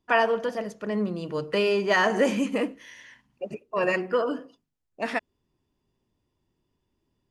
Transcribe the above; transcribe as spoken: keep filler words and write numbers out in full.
Para adultos ya les ponen mini botellas de, así como de alcohol.